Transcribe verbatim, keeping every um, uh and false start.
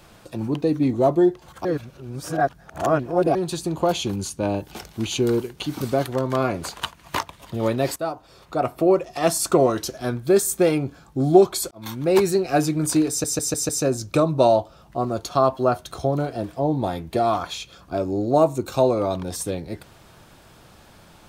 And would they be rubber? Or that interesting questions that we should keep in the back of our minds. Anyway, next up, we've got a Ford Escort, and this thing looks amazing. As you can see, it says Gumball on the top left corner, and oh my gosh, I love the color on this thing. It